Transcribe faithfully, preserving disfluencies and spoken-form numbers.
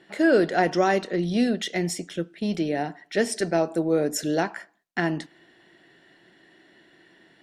Could, I'd write a huge encyclopedia just about the words luck and